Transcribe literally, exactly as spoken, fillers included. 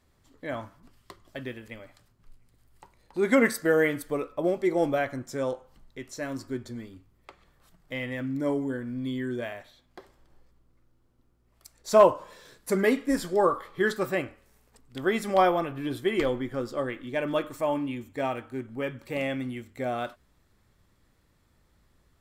you know, I did it anyway. It was a good experience, but I won't be going back until it sounds good to me. And I'm nowhere near that. So, to make this work, here's the thing. The reason why I want to do this video, because, alright, you got a microphone, you've got a good webcam, and you've got